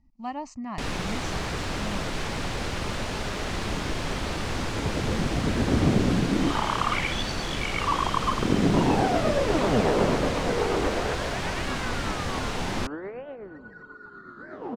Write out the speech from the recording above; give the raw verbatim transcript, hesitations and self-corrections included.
Let us not miss